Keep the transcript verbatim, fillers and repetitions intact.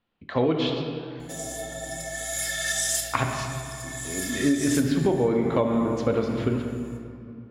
gecoacht, hat, ist ins Super Bowl gekommen in zweitausendfünf.